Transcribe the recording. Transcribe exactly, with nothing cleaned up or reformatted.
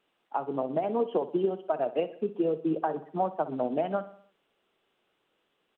αγνωμένους, ο οποίος παραδέχθηκε ότι αριθμός αγνωμένων